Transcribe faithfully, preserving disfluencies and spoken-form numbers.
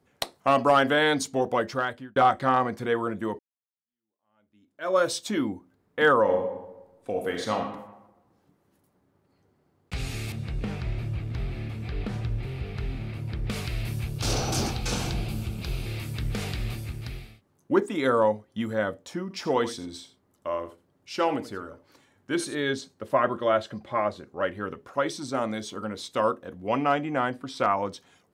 I'm Brian Van, Sport Bike Track Gear dot com, and today we're going to do a on the L S two Aero full face helmet. With the Aero, you have two choices of shell material. This is the fiberglass composite right here. The prices on this are going to start at one ninety-nine for solids,